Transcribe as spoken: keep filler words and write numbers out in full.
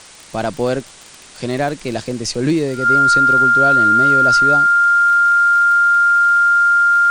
para poder generar que la gente se olvide de que tiene un centro cultural en el medio de la ciudad.